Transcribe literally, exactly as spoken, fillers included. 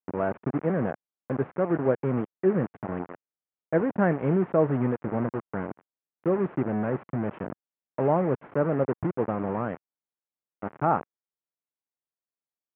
labs to the internet and discovered what Amy isn't telling you. Every time Amy sells a unit to one of her friends, she'll receive a nice commission, along with seven other people down the line. Aha!